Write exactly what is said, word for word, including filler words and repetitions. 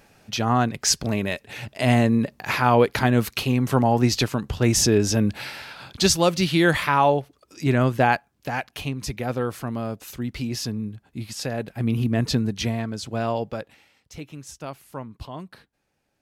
John explain it and how it kind of came from all these different places, and just love to hear how, you know, that that came together from a three piece. And you said, I mean, he mentioned the Jam as well, but taking stuff from punk